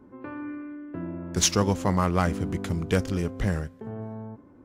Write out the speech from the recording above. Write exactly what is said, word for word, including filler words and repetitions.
The struggle for my life had become deathly apparent